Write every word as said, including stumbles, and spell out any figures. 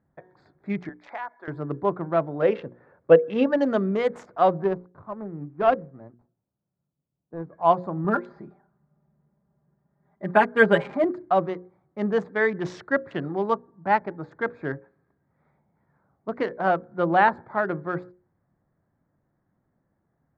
future chapters of the book of Revelation. But even in the midst of this coming judgment, there's also mercy. In fact, there's a hint of it in this very description. We'll look back at the scripture. Look at uh, the last part of verse